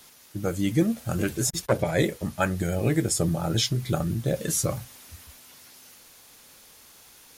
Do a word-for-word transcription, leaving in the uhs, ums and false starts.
Überwiegend handelt es sich dabei um Angehörige des somalischen Clan der Issa.